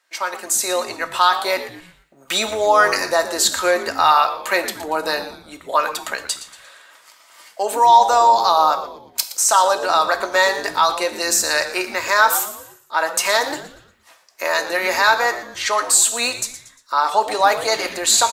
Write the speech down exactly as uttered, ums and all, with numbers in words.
Trying to conceal in your pocket, be warned that this could uh, print more than you'd want it to print. Overall though, uh, solid uh, recommend. I'll give this an eight and a half out of ten. And there you have it, short and sweet. I uh, hope you like it. If there's something